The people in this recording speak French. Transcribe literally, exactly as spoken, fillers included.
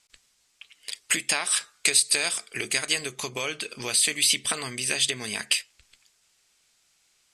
Plus tard, Custer, le gardien de Kobold, voit celui-ci prendre un visage démoniaque.